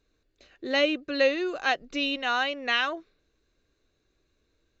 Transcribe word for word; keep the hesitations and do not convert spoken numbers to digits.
Lay blue at d nine now.